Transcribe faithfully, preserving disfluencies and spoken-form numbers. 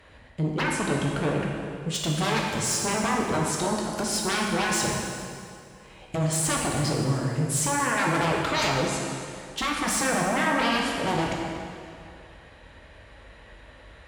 An incident occurred which devoured the snowbound instant of the swamp racer. In a second, as it were, and seemingly without cause, Jeff received a no-life edit.